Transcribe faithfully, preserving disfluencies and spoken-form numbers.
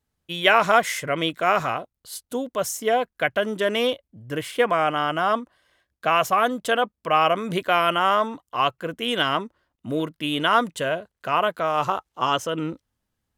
इयाः श्रमिकाः स्तूपस्य कटञ्जने दृश्यमानानां कासाञ्चन प्रारम्भिकानाम् आकृतीनां, मूर्तीनां च कारकाः आसन्।